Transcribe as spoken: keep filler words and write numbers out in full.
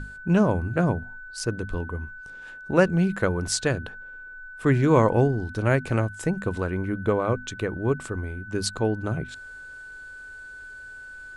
"No, no," said the pilgrim. "Let me go instead, for you are old, and I cannot think of letting you go out to get wood for me this cold night."